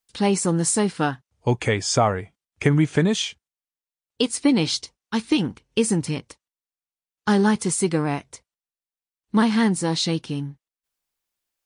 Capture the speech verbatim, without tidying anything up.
Place on the sofa. Okay, sorry. Can we finish? It's finished, I think, isn't it? I light a cigarette. My hands are shaking.